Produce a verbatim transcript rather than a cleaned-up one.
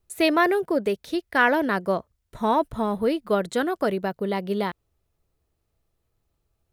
ସେମାନଙ୍କୁ ଦେଖି କାଳନାଗ ଫଁ ଫଁ ହୋଇ ଗର୍ଜନ କରିବାକୁ ଲାଗିଲା ।